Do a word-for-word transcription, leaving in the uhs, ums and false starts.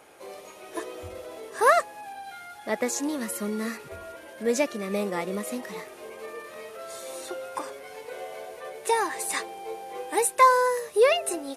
私にはそんな無邪気な面がありませんから。そっか。じゃあさ、明日遊園地に